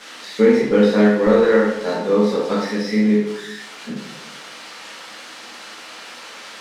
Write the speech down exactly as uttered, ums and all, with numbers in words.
Principles are broader than those of accessibility.